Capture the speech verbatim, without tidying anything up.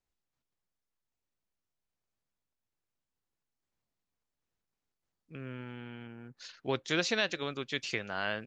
嗯，我觉得现在这个温度就挺难